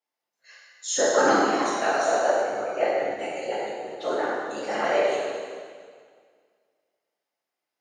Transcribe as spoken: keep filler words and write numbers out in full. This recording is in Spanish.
Su economía está basada primordialmente en la agricultura y ganadería.